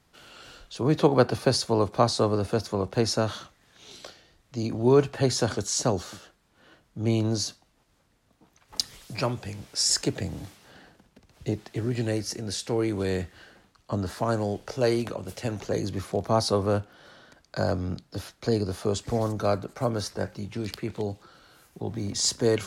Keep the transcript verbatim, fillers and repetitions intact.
So when we talk about the festival of Passover, the festival of Pesach, the word Pesach itself means jumping, skipping. It originates in the story where on the final plague of the ten plagues before Passover, um, the plague of the firstborn, God promised that the Jewish people will be spared